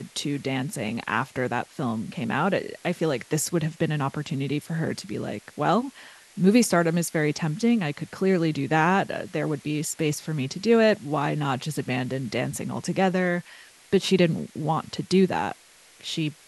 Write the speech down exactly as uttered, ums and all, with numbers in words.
to dancing after that film came out. I feel like this would have been an opportunity for her to be like, well, movie stardom is very tempting. I could clearly do that. Uh, there would be space for me to do it. Why not just abandon dancing altogether? But she didn't want to do that. She